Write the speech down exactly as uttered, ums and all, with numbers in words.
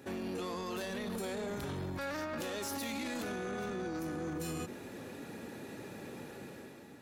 Go anywhere next to you.